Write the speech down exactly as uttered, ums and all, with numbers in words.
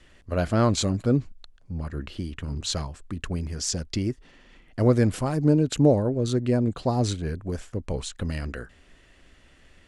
"But I found something," muttered he to himself between his set teeth, and within five minutes more was again closeted with the post commander.